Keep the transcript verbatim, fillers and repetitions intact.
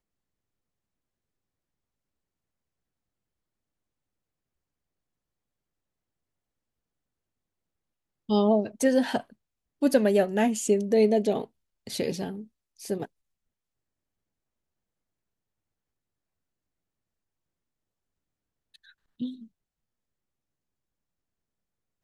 哦，就是很不怎么有耐心对那种学生，是吗？嗯